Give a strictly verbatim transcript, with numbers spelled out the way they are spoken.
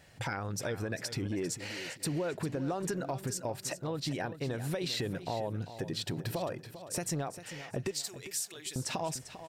pounds over the next two years to work with the London Office of Technology and Innovation on the digital divide, setting up a digital exclusion task